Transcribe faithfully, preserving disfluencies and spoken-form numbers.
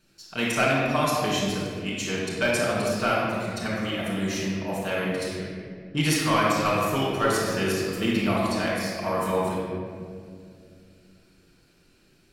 and examine past visions of the future to better understand the contemporary evolution of their industry. He describes how the thought processes of leading architects are evolving.